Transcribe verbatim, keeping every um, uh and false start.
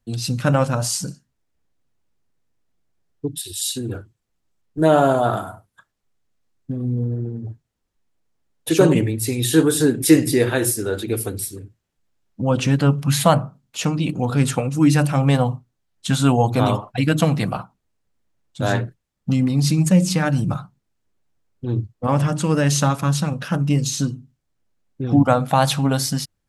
隐形看到他死。不只是的。那嗯，这个女兄，明星是不是间接害死了这个粉丝我觉得不算。兄弟，我可以重复一下汤面哦，就是我跟你划好，一个重点吧，就是来，女明星在家里嘛，嗯然后她坐在沙发上看电视，忽嗯然发出了思想。